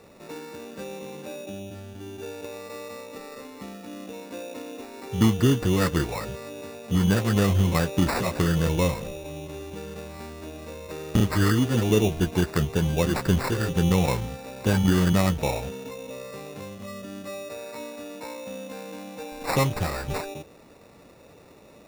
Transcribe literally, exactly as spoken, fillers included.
Be good to everyone. You never know who might be suffering alone. If you're even a little bit different than what is considered the norm, then you're an oddball. Sometimes,